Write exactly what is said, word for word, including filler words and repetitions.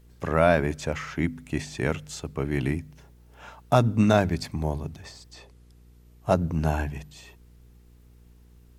Править ошибки сердце повелит. Одна ведь молодость, одна ведь.